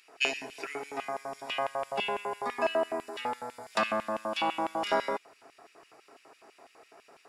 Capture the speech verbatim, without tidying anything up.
through.